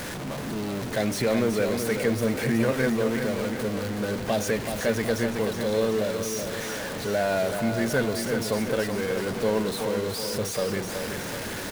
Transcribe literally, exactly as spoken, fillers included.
canciones de los Tekkens anteriores, lógicamente me pasé casi casi por todas las, la, ¿cómo se dice? Los, el soundtrack de, de todos los juegos hasta ahorita.